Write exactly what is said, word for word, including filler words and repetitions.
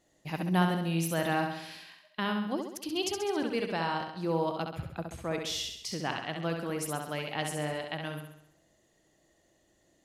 You have another newsletter. Um, what, can you tell me a little bit about your ap- approach to that and Locally is Lovely as a, an, a